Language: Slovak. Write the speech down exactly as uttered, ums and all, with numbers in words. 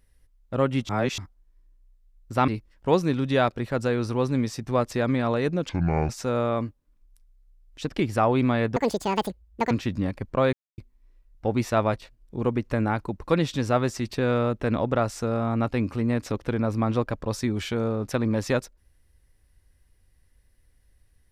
rodič, za mňa. Rôzni ľudia prichádzajú s rôznymi situáciami, ale jedno, čo nás uh, všetkých zaujíma, je dokončiť veci, dokončiť nejaké projekty, povysávať, urobiť ten nákup, konečne zavesiť uh, ten obraz uh, na ten klinec, o ktorý nás manželka prosí už uh, celý mesiac.